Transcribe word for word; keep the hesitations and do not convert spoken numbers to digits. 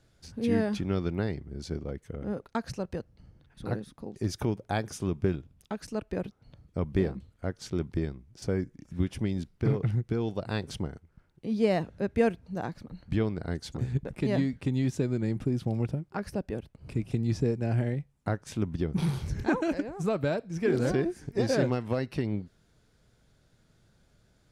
Do, yeah. you, do you know the name? Is it like uh, uh, Axlarbjörn? That's what Ac- it's called. It's called Axlarbill. Axlarbjörn. Oh, Björn. Yeah. Axlarbjörn. So, which means Bill, Bill the Axeman. Yeah, uh, Björn the Axeman. Björn the Axeman. Can yeah. you can you say the name, please, one more time? Axlarbjörn. Okay, can you say it now, Harry? Axlarbjörn. Oh, okay, yeah. It's not bad. He's getting there. See? Yeah. You see my Viking